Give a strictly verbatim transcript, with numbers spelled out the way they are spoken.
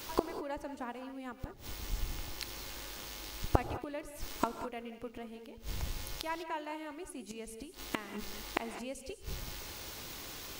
आपको मैं पूरा समझा रही हूँ। यहाँ पर पर्टिकुलर्स आउटपुट एंड इनपुट रहेंगे। क्या निकालना है हमें? सी G S T and S G S T.